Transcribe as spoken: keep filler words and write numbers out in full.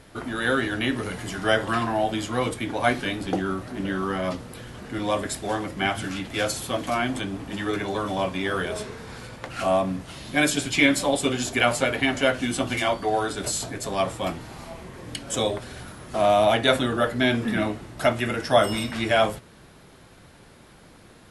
your area, your neighborhood, because you're driving around on all these roads, people hide things, and you're and you're uh, doing a lot of exploring with maps or G P S sometimes, and, and you're really going to learn a lot of the areas. Um, and it's just a chance also to just get outside the ham shack, do something outdoors. It's it's a lot of fun. So uh, I definitely would recommend, you know, come give it a try. We we have